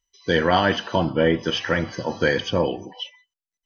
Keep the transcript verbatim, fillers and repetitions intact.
Their eyes conveyed the strength of their souls.